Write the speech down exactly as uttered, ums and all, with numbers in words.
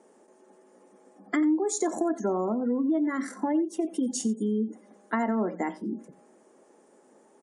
انگشت خود را روی نخ‌هایی که پیچیدید قرار دهید.